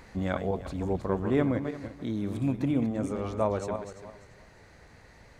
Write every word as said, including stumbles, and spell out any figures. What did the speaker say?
от его проблемы, и внутри у меня зарождалась